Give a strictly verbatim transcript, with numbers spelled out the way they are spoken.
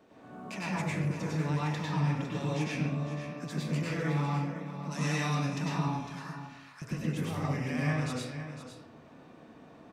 captured with every lifetime of devotion that's been carried on by Aeon and Tom. I think there's probably unanimous